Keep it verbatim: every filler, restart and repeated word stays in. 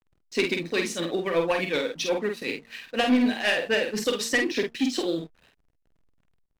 taking place in, over a wider geography. But I mean, uh, the, the sort of centripetal